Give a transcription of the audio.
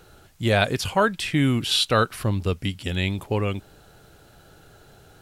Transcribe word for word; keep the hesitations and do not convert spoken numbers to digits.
Yeah, it's hard to start from the beginning, quote unquote.